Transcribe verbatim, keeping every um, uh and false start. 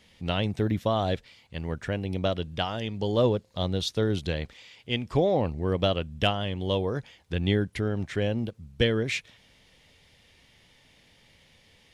nine thirty-five, and we're trending about a dime below it on this Thursday. In corn, we're about a dime lower. The near-term trend, bearish.